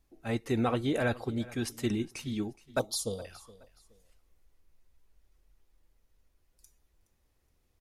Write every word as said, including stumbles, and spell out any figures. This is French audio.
a été marié à la chroniqueuse télé Clio Batzer.